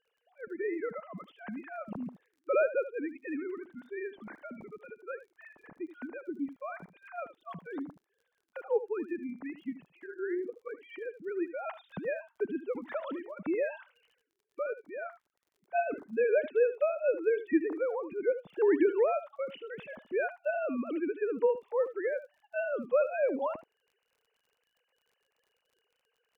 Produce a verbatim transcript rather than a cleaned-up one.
Every day you hear how much time you have. But I just think anyway what it's going to say is when I come to the letter like, things would never be fine to have something. And hopefully didn't make you deteriorate look like shit really fast. Yeah, but just don't tell anyone. Yeah. But yeah. Um, there's actually, uh, there's two things I wanted to address before we do the last question or shit. Yeah, um, I'm going to say them both before I forget. Um, but I want